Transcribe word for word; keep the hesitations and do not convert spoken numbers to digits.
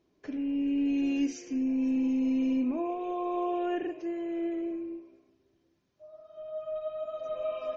Christi morte,